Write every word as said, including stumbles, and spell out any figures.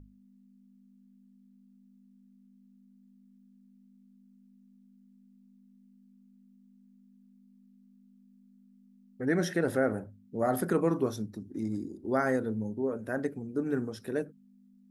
ما دي مشكلة فعلا. وعلى فكرة برضو عشان تبقي واعية للموضوع، انت عندك من ضمن المشكلات